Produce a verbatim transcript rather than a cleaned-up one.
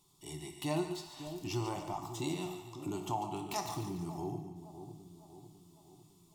et des Celtes, je vais partir le temps de quatre numéros